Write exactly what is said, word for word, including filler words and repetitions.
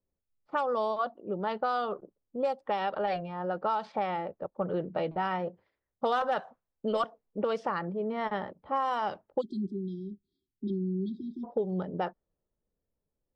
เช่ารถหรือไม่ก็เรียกแกร็บอะไรเงี้ยแล้วก็แชร์กับคนอื่นไปได้เพราะว่าแบบรถโดยสารที่เนี่ยถ้าพูดจริงๆนี้มันไม่ค่อยครอบคลุมเหมือนแบบ